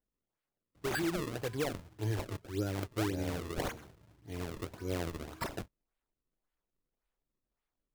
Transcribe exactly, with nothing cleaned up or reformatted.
Jadi ini ada dua, nah, ada dua lagu ya, nah, ada dua.